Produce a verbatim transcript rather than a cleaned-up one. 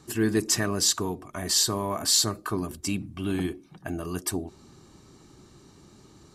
Through the telescope I saw a circle of deep blue and the little